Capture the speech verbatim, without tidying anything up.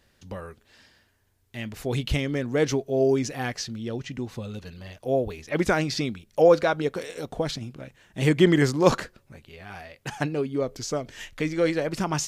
And before he came in, Reginald always asked me, yo, what you do for a living, man? Always. Every time he seen me, always got me a, a question. He'd be like, and he'll give me this look. Like, yeah, all right. I know you up to something. Because you go, he's like, every time I